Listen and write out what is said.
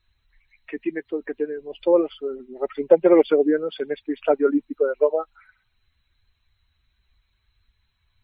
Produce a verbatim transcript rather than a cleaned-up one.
que tiene todo, que tenemos todos los, los representantes de los segovianos en este estadio olímpico de Roma.